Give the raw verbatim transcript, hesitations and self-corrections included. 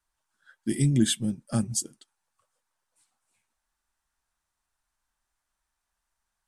The Englishman answered.